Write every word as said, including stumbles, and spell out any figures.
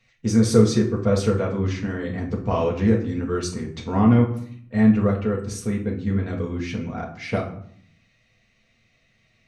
He's an associate professor of evolutionary anthropology at the University of Toronto and director of the Sleep and Human Evolution Lab, SHEL.